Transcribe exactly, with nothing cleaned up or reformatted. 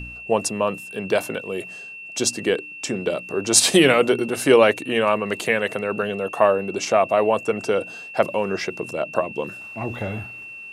once a month indefinitely just to get tuned up, or just, you know, to, to feel like, you know, I'm a mechanic and they're bringing their car into the shop. I want them to have ownership of that problem. Okay.